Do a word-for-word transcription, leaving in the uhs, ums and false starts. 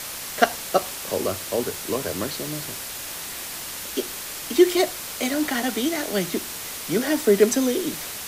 Cut. Oh, hold on. Hold it. Lord have mercy on myself. You, you can't. It don't gotta be that way. You, you have freedom to leave.